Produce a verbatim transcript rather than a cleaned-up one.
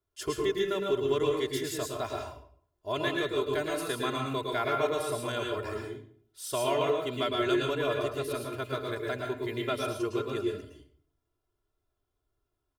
ଛୁଟି ଦିନ ପୂର୍ବରୁ କିଛି ସପ୍ତାହ ଅନେକ ଦୋକାନ ସେମାନଙ୍କ କାରବାର ସମୟ ବଢ଼ାଇ ସଅଳ କିମ୍ବା ବିଳମ୍ବରେ ଅଧିକ ସଂଖ୍ୟକ କ୍ରେତାଙ୍କୁ କିଣିବା ସୁଯୋଗ ଦିଅନ୍ତି।